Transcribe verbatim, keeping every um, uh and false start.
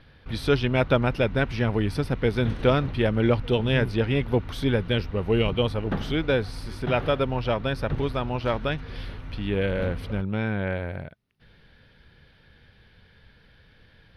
Puis ça, j'ai mis la tomate là-dedans, puis j'ai envoyé ça, ça pesait une tonne, puis elle me l'a retourné, elle dit rien qui va pousser là-dedans. Je dis, ben voyons donc, ça va pousser, c'est la terre de mon jardin, ça pousse dans mon jardin. Puis euh, finalement, euh,